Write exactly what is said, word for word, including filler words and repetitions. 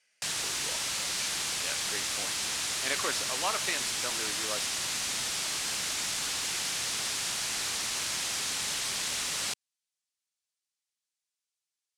Yeah, great point. And of course, a lot of fans don't really realize.